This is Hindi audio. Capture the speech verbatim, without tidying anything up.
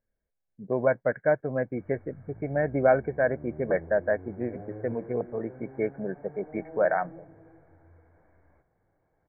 दो बार पटका तो मैं पीछे से, क्योंकि मैं दीवार के सारे पीछे बैठता था कि जो जिससे मुझे वो थोड़ी सी टेक मिल सके, पीठ को आराम हो।